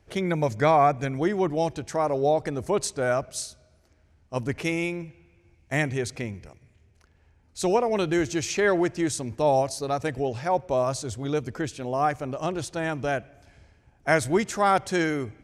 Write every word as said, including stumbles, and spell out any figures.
kingdom of God, then we would want to try to walk in the footsteps of the King and His kingdom. So what I want to do is just share with you some thoughts that I think will help us as we live the Christian life, and to understand that as we try to